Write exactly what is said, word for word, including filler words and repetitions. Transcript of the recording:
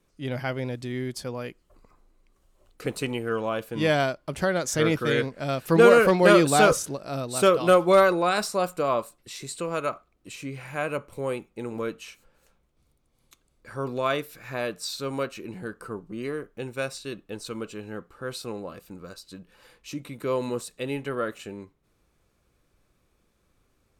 you know, having to do to like continue her life. And yeah, I'm trying not to say anything uh, from no, where no, from where no, you last so, uh, left so, off. So no, where I last left off, she still had a she had a point in which her life had so much in her career invested and so much in her personal life invested. She could go almost any direction